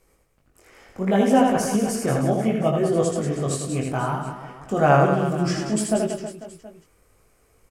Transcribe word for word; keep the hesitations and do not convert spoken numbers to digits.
Podľa Izáka Sírskeho modlitba bez roztržitosti je tá, ktorá rodí v duši ustaviť